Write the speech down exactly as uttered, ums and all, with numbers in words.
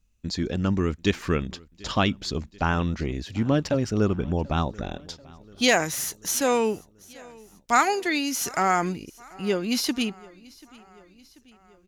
into a number of different types of boundaries. Would you mind telling us a little bit more about that? Yes. So boundaries, um, you know, used to be